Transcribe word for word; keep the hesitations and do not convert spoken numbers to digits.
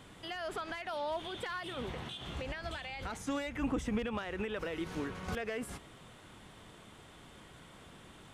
സ്വന്തമായിട്ട് ഓവുചാലും ഉണ്ട്. പിന്നെ ഒന്ന് പറയാം, അസൂയക്കും കുശുമ്പിനും മരുന്നില്ല ബ്ലഡി ഫുൾ. ഗൈസ്